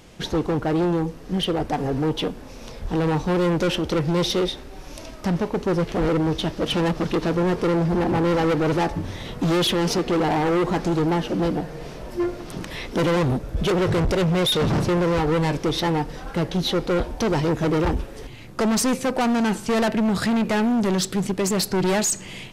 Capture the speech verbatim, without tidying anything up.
Estoy con cariño, no se va a tardar mucho. A lo mejor en dos o tres meses tampoco puedes poner muchas personas porque cada una tenemos una manera de bordar y eso hace que la aguja tire más o menos. Pero bueno, yo creo que en tres meses, haciendo una buena artesana, que aquí son to todas en general. Como se hizo cuando nació la primogénita de los príncipes de Asturias,